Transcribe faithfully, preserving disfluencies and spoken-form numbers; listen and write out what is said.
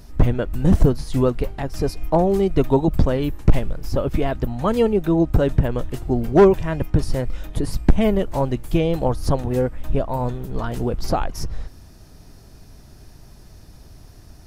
payment methods, you will get access only the Google Play payment. So if you have the money on your Google Play payment, it will work one hundred percent to spend it on the game or somewhere here online websites.